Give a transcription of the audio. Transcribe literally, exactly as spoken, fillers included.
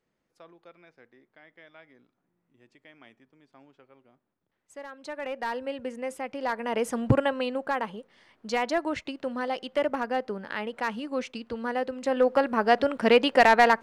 चालू करण्यासाठी काय काय लागेल ह्याची काही माहिती तुम्ही सांगू शकाल का? सर, आमच्याकडे दाल मिल बिझनेससाठी लागणारे संपूर्ण मेनू कार्ड आहे. ज्या ज्या गोष्टी तुम्हाला इतर भागातून आणि काही गोष्टी तुम्हाला तुमच्या लोकल भागातून खरेदी कराव्या लागतात